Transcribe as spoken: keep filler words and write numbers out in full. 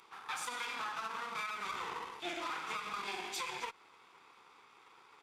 असं काही वातावरण तयार होतं की भारतामध्ये